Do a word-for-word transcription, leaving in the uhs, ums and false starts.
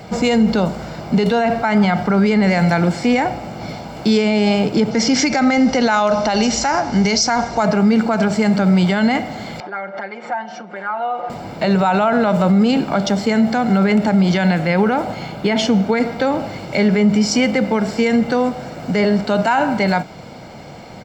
por ciento de toda España proviene de Andalucía y, eh, y específicamente la hortaliza, de esas cuatro mil cuatrocientos millones, las hortalizas han superado el valor, los dos mil ochocientos noventa millones de euros, y ha supuesto el veintisiete por ciento del total de la